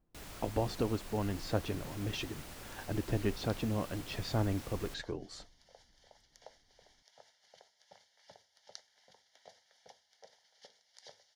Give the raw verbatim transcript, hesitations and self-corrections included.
Albosta was born in Saginaw, Michigan, and attended Saginaw and Chesaning public schools.